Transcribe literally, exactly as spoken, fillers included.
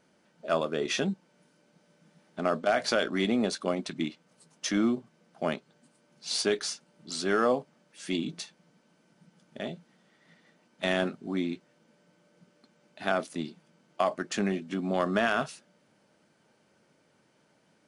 elevation, and our backside reading is going to be two point six zero feet. Okay, and we have the opportunity to do more math.